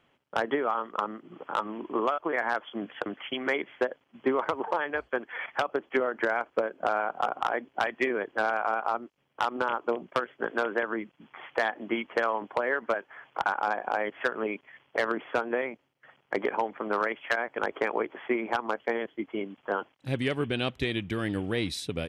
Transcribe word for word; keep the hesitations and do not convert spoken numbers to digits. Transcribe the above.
I do. I'm, I'm, I'm luckily I have some, some teammates that do our lineup and help us do our draft, but uh, I, I do it. Uh, I, I'm, I'm not the person that knows every stat and detail and player, but I, I certainly, every Sunday, I get home from the racetrack, and I can't wait to see how my fantasy team's done. Have you ever been updated during a race about